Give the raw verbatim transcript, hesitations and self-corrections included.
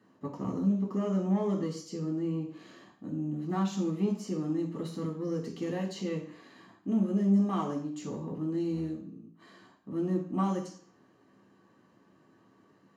поклали. Вони поклали молодості, вони в нашому віці, вони просто робили такі речі, ну, вони не мали нічого, вони, вони мали